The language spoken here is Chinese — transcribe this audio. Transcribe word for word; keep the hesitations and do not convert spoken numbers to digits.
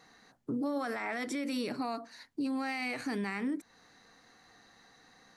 不过我来了这里以后，因为很难